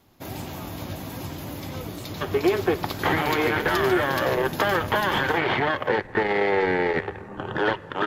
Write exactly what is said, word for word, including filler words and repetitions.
Siguiente. Sí, no, todo, todo servicio, este, lo,